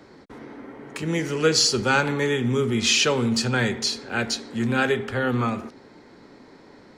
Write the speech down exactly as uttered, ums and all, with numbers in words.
Give me the list of animated movies showing tonight at United Paramount.